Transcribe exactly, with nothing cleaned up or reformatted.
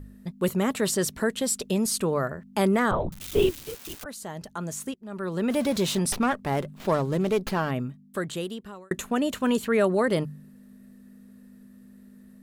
with mattresses purchased in-store. And now, save fifty percent on the Sleep Number Limited Edition Smart Bed for a limited time. For J D Power twenty twenty-three award in